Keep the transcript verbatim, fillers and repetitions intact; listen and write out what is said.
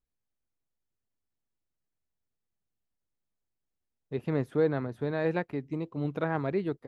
Es que me suena, me suena, es la que tiene como un traje amarillo, que